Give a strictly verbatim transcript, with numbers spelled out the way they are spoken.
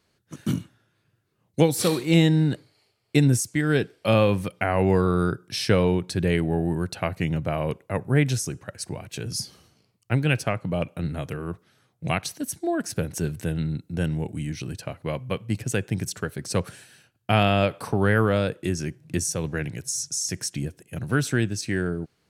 Well, so in in the spirit of our show today, where we were talking about outrageously priced watches, I'm going to talk about another watch that's more expensive than than what we usually talk about, but because I think it's terrific. So uh, Carrera is a, is celebrating its sixtieth anniversary this year.